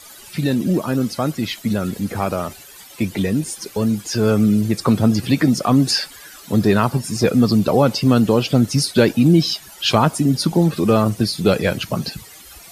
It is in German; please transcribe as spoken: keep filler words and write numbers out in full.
vielen U einundzwanzig Spielern im Kader geglänzt und ähm, jetzt kommt Hansi Flick ins Amt und der Nachwuchs ist ja immer so ein Dauerthema in Deutschland. Siehst du da ähnlich schwarz in die Zukunft oder bist du da eher entspannt?